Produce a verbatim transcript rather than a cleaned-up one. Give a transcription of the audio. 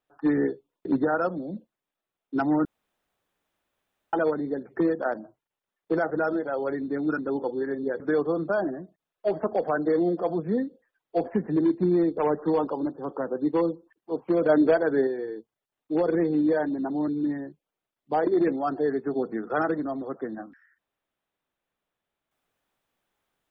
ijaaramu namoonni ala walii galteedhaan ilaa filaameedhaan waliin deemuu danda'uu qabu jedhanii yaadu. Yoo ta'u taane obsa qofaan deemuu qabu fi obsis limitii qabachuu waan qabu natti fakkaata. Because obsi yoo daangaa dhabe warri hiyyaanne namoonni baay'ee deemu waan ta'eef jechuudha. Kan arginu amma fakkeenyaaf.